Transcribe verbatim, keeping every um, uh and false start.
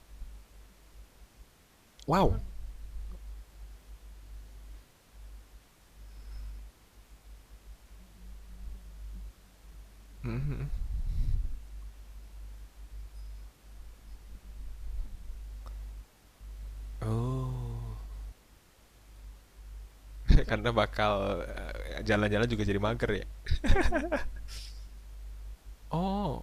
Wow. Mhm. Oh. Karena bakal eh, jalan-jalan juga jadi mager ya. Oh,